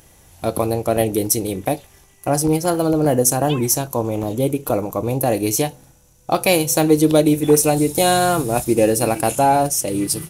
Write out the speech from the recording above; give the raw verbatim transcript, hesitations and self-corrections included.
konten-konten uh, Genshin Impact. Kalau misal teman-teman ada saran bisa komen aja di kolom komentar ya guys ya. Oke, sampai jumpa di video selanjutnya. Maaf bila ada salah kata. Saya Yusuf.